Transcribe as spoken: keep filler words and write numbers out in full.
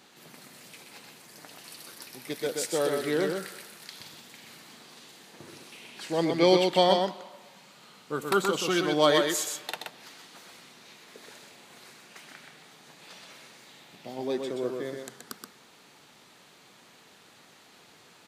We'll get that started here. Let's run the bilge pump. Or first I'll show you the lights. Bow lights are working.